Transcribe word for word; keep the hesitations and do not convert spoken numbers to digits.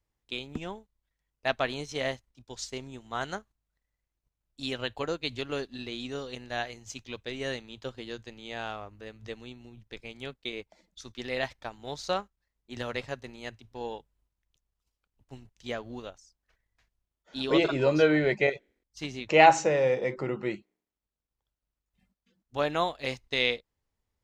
pequeño. La apariencia es tipo semi-humana. Y recuerdo que yo lo he leído en la enciclopedia de mitos que yo tenía de, de muy muy pequeño, que su piel era escamosa y la oreja tenía tipo puntiagudas. Y Oye, otra ¿y dónde cosa, vive? ¿Qué, sí, sí, qué hace el Curupí? bueno, este,